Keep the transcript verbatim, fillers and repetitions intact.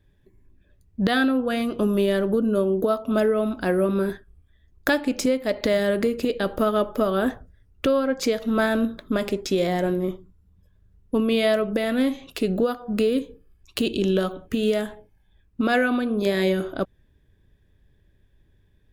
Dano weng omyero gunong gwok marom aroma ka kitye ka terogi ki apokapoka turo cik man ma kityeroni omyero bene kigwokgi ki i lok piya ma romo nyayo